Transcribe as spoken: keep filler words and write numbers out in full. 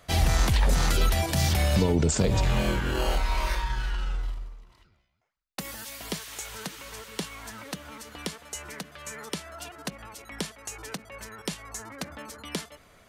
Mold effect.